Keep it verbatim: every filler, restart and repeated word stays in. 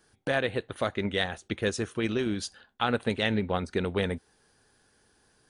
better hit the fucking gas, because if we lose, I don't think anyone's going to win.